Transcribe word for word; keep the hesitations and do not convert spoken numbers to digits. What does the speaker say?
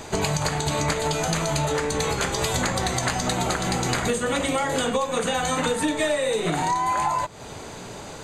Mister Mickey Martin on vocals, Alan Bazuki.